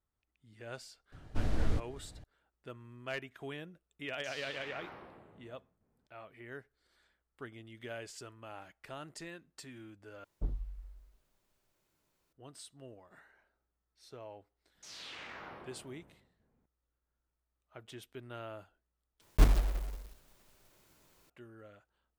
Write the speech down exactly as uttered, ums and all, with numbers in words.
Yes, I'm your host, the Mighty Quinn. Yeah, yeah, yeah, yeah, yeah. Yep, out here, bringing you guys some uh, content to the once more. So, this week, I've just been uh, after uh,